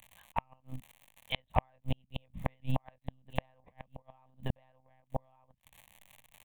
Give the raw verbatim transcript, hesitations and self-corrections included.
Um, as far as me being pretty, as far as the battle rap world, I was the battle rap world. I was